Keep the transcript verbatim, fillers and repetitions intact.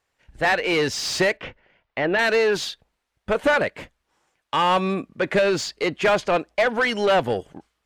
That is sick, and that is pathetic, um, because it just on every level